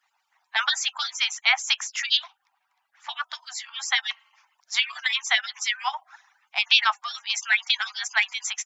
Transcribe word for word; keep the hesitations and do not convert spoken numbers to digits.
Number sequence is S six three four two zero seven zero nine seven zero and date of birth is nineteen August nineteen sixty.